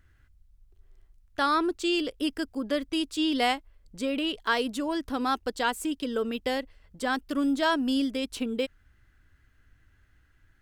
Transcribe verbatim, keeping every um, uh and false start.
ताम झील इक कुदरती झील ऐ जेह्‌ड़ी आइजोल थमां पचासी किलोमीटर जां त्रुंजा मील दे छिंडे